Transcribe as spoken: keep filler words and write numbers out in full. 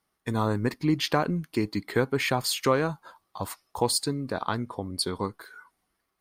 In allen Mitgliedstaaten geht die Körperschaftssteuer auf Kosten der Einkommen zurück.